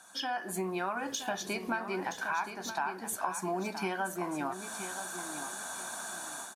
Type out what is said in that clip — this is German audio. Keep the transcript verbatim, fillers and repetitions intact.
Seigniorage versteht man den Ertrag des Staates aus monetärer Seignior.